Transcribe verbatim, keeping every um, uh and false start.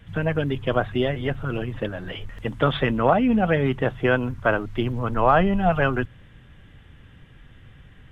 personas con discapacidad, y eso lo dice la ley. Entonces no hay una rehabilitación para autismo, no hay una rehabilitación